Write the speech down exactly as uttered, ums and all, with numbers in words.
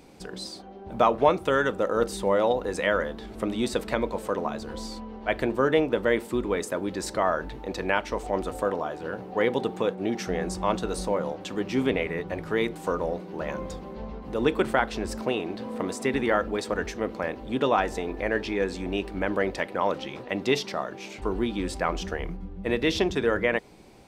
About one-third of the Earth's soil is arid from the use of chemical fertilizers. By converting the very food waste that we discard into natural forms of fertilizer, we're able to put nutrients onto the soil to rejuvenate it and create fertile land. The liquid fraction is cleaned from a state-of-the-art wastewater treatment plant utilizing Anaergia's unique membrane technology and discharged for reuse downstream. In addition to the organic